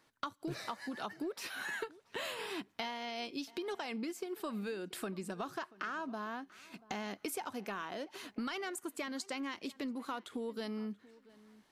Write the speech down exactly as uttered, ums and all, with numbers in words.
Auch gut, auch gut, auch gut. äh, ich bin noch ein bisschen verwirrt von dieser Woche, aber äh, ist ja auch egal. Mein Name ist Christiane Stenger, ich bin Buchautorin.